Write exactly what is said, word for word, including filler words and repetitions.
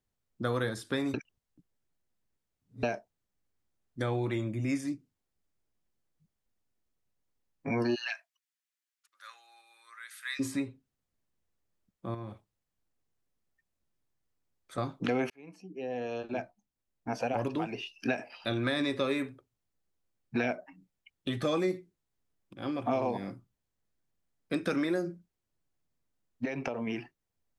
دوري اسباني؟ لا. دوري انجليزي؟ لا. دوري فرنسي؟ اه. صح. دوري فرنسي، آه لا. انا سرحت، برضو. معلش، لا. الماني طيب؟ لا. ايطالي؟ يا عم ارحمني يا اه. عم. انتر ميلان؟ ده انتر ميلان.